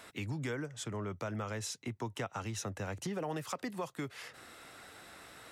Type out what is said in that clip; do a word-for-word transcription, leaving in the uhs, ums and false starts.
et Google, selon le palmarès Epocha Harris Interactive. Alors on est frappé de voir que